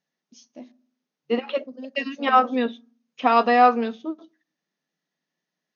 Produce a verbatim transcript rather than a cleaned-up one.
İşte. Dedim ki neden yazmıyorsun? Kağıda yazmıyorsun.